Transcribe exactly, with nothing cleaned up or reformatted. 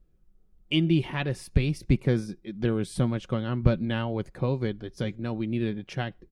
Indy had a space because there was so much going on, but now with COVID, it's like, no, we needed to attract